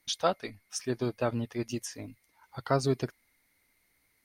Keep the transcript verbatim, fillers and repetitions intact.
Штаты, следуя давней традиции, оказывают